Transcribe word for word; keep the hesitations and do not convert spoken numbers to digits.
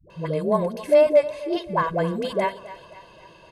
Come uomo di fede, il Papa invita